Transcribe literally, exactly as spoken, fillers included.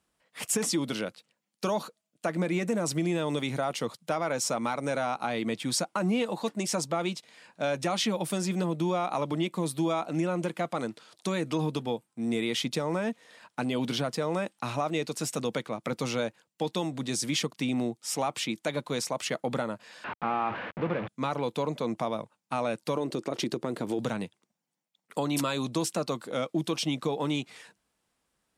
Chce si udržať troch takmer jedenásť miliónových hráčoch, Tavaresa, Marnera a aj Matthewsa, a nie je ochotný sa zbaviť e, ďalšieho ofenzívneho dua alebo niekoho z dua Nylander-Kapanen. To je dlhodobo neriešiteľné a neudržateľné a hlavne je to cesta do pekla, pretože potom bude zvyšok tímu slabší, tak ako je slabšia obrana. A dobre, Marlo, Thornton, Pavel, ale Toronto tlačí topánka v obrane. Oni majú dostatok e, útočníkov, oni